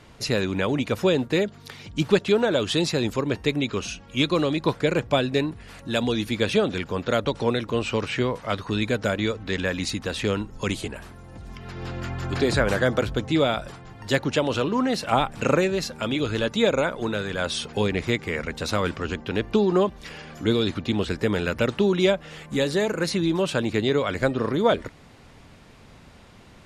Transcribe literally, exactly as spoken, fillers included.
de una única fuente y cuestiona la ausencia de informes técnicos y económicos que respalden la modificación del contrato con el consorcio adjudicatario de la licitación original. Ustedes saben, acá en Perspectiva ya escuchamos el lunes a Redes Amigos de la Tierra, una de las O N G que rechazaba el proyecto Neptuno. Luego discutimos el tema en la tertulia y ayer recibimos al ingeniero Alejandro Rival,